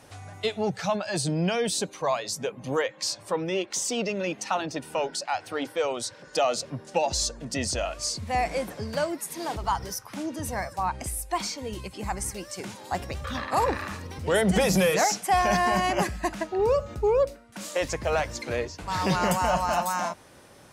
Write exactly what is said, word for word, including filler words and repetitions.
It will come as no surprise that Brix, from the exceedingly talented folks at Three Phils, does Boss Desserts. There is loads to love about this cool dessert bar, especially if you have a sweet tooth, like me. Oh, we're in business. Dessert time. Whoop, whoop. Here to collect, please. Wow, wow, wow, wow, wow.